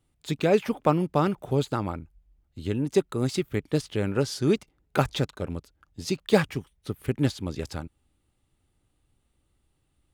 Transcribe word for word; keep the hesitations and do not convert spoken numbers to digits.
ژٕ کیٛاز چھکھ پنن پان کھوژناوان ییٚلہ نہٕ ژےٚ کٲنسہ فٹنس ٹرینرس سۭتۍ کتھ چھتھ کٔرمٕژ ز کیٛاہ چھکھ ژٕ فٹنس منٛز یژھان؟